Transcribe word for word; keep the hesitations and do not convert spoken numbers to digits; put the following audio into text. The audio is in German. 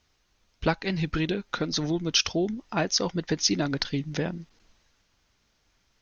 Plug-in-Hybride können sowohl mit Strom als auch mit Benzin angetrieben werden.